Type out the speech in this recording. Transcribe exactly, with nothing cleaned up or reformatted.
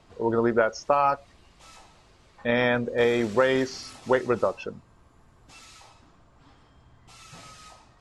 We're going to leave that stock. And a race weight reduction.